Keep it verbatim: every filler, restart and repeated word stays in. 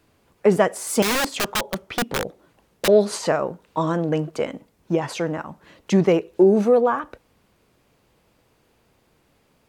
Is that same circle of people also on LinkedIn? Yes or no? Do they overlap?